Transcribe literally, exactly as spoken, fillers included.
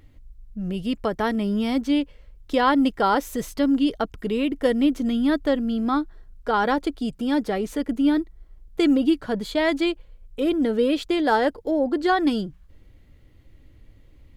मिगी पता नेईं ऐ जे क्या निकास सिस्टम गी अपग्रेड करने जनेहियां तरमीमां कारा च कीतियां जाई सकदियां न ते मिगी खदशा ऐ जे एह् नवेश दे लायक होग जां नेईं।